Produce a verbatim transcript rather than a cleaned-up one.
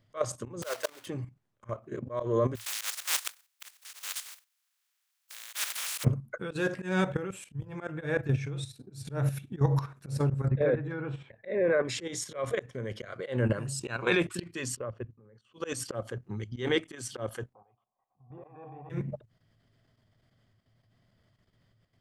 Bastım mı zaten bütün bağlı olan bütün... Özetle ne yapıyoruz? Minimal bir hayat yaşıyoruz. İsraf yok. Tasarrufa dikkat Evet. ediyoruz. En önemli şey israf etmemek abi. En önemlisi. Yani elektrik de israf etmemek, su da israf etmemek, yemek de israf etmemek. Bir de benim